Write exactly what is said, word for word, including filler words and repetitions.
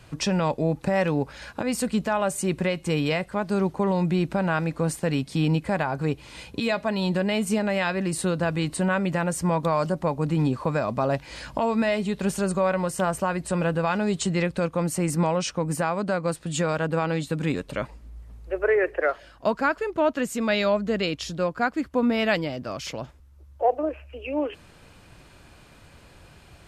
učeno u Peru, a visoki talasi prete i Ekvadoru, Kolumbiji, Panami, Kostariki i Nikaragvi. I Japan i Indonezija najavili su da bi tsunami danas mogao da pogodi njihove obale. O ovome jutros razgovaramo sa Slavicom Radovanović, direktorkom Seizmološkog zavoda. Gospođo Radovanović, dobro jutro. Dobro jutro. O kakvim potresima je ovde reč? Do kakvih pomeranja je došlo? Oblast južno